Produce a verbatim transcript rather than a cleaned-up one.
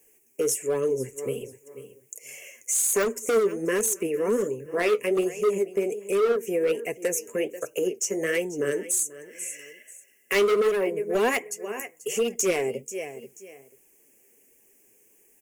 is wrong with me. Something must be wrong, right? I mean, he had been interviewing at this point for eight to nine months. And no matter what he did,